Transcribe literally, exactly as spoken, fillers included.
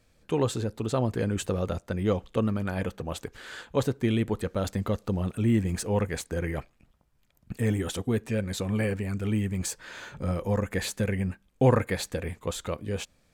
Tulossa sieltä tuli saman tien ystävältä, että niin joo, tonne mennään ehdottomasti. Ostettiin liput ja päästiin katsomaan Leavings-orkesteria. Eli jos joku ei tiedä, niin se on Levi and the Leavings-orkesterin orkesteri, koska jos